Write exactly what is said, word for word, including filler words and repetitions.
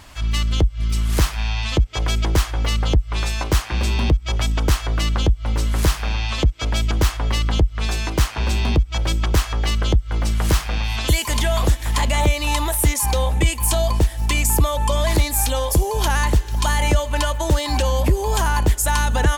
Big smoke going in slow. Too hot, body open up a window. You hot, side but I'm